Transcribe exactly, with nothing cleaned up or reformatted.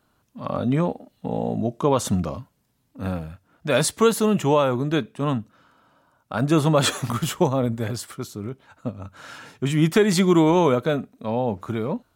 아니요, 어, 못 가봤습니다. 네. 근데 에스프레소는 좋아요. 근데 저는 앉아서 마시는 걸 좋아하는데, 에스프레소를. 요즘 이태리식으로 약간, 어, 그래요?